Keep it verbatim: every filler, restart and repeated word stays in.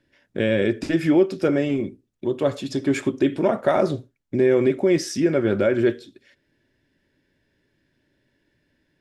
É, teve outro também, outro artista que eu escutei por um acaso, né? Eu nem conhecia, na verdade. Eu já,